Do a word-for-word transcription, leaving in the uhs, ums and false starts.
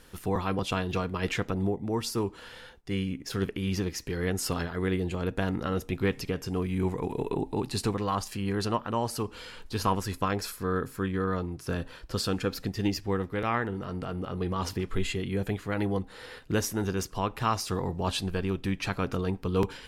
before how much I enjoyed my trip, and more more so the sort of ease of experience. So I, I really enjoyed it, Ben, and it's been great to get to know you over oh, oh, just over the last few years, and and also just obviously thanks for, for your and uh, Touchdown Trip's continued support of Gridiron, and, and, and, and we massively appreciate you. I think for anyone listening to this podcast or, or watching the video, do check out the link below.